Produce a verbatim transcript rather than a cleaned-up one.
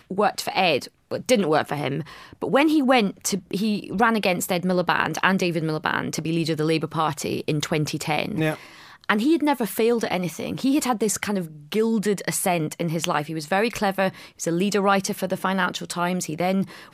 worked for Ed, but didn't work for him. But when he went to, he ran against Ed Miliband and David Miliband to be leader of the Labour Party in twenty ten. Yeah. And he had never failed at anything. He had had this kind of gilded ascent in his life. He was very clever. He was a leader writer for the Financial Times. He then